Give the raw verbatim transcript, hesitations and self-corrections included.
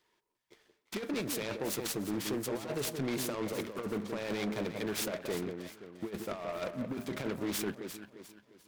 Do you have any examples of solutions? A lot of this to me sounds like urban planning kind of intersecting with, uh, with the kind of research